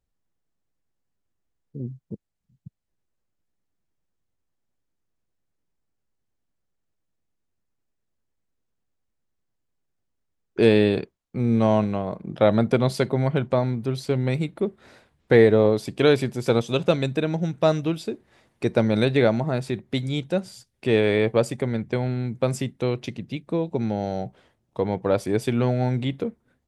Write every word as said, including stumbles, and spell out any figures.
Eh, no, no, realmente no sé cómo es el pan dulce en México, pero sí quiero decirte, o sea, nosotros también tenemos un pan dulce que también le llegamos a decir piñitas, que es básicamente un pancito chiquitico, como, como por así decirlo, un honguito.